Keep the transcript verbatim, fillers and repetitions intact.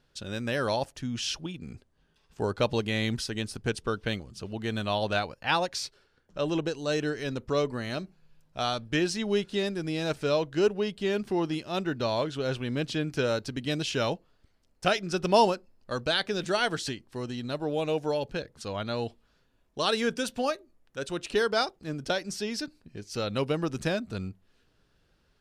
And then they're off to Sweden for a couple of games against the Pittsburgh Penguins. So we'll get into all that with Alex a little bit later in the program. Uh, busy weekend in the N F L. Good weekend for the underdogs, as we mentioned uh, to begin the show. Titans at the moment are back in the driver's seat for the number one overall pick. So I know a lot of you at this point, that's what you care about in the Titans season. It's uh, November the tenth, and